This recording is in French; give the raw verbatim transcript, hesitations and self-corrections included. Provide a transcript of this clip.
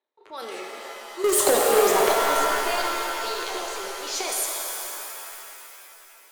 Point de vue. Nous comptons